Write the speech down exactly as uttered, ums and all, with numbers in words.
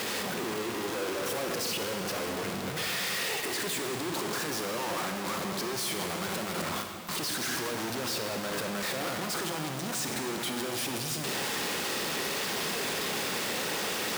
et la, la foi est aspirée à l'intérieur. Est-ce que tu aurais d'autres trésors à nous raconter sur la Mata Mata? Qu'est-ce que je pourrais vous dire sur la Mata Mata? Moi, ce que j'ai envie de dire, c'est que tu nous avais fait visiter.